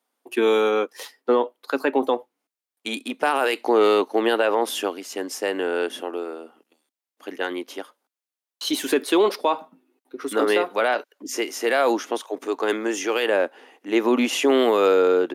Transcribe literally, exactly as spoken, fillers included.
Donc, euh, non, non, très très content. Il, il part avec euh, combien d'avance sur Christiansen euh, sur le après le dernier tir? six ou sept secondes, je crois. Quelque chose non, comme mais ça. Voilà, c'est, c'est là où je pense qu'on peut quand même mesurer la, l'évolution euh, de